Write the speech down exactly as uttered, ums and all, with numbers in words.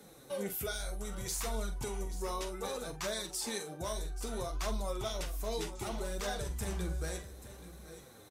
We fly, we be sewing through, rollin'. A bad chick walk through, I'm all out folk. I'm ready to take the bait.